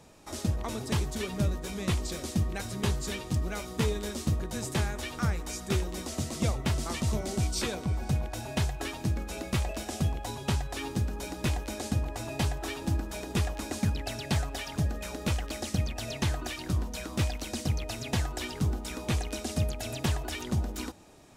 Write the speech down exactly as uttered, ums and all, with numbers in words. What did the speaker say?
I'ma take it to another dimension. Not to mention what I'm feeling, cause this time I ain't stealing. Yo, I'm cold chillin'.